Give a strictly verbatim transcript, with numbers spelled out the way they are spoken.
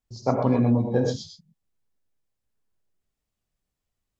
Se están poniendo muy tensos.